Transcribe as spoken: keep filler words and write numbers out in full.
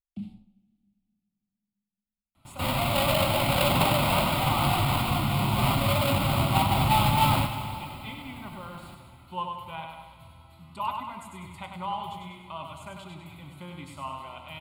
Documents the technology of essentially the Infinity Saga. And